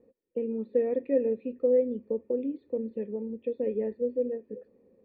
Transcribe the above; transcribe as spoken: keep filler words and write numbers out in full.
El Museo Arqueológico de Nicópolis conserva muchos hallazgos de las excavaciones.